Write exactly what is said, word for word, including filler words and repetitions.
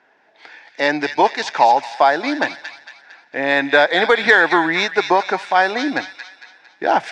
And the book is called Philemon. And uh, anybody here ever read the book of Philemon? Yeah.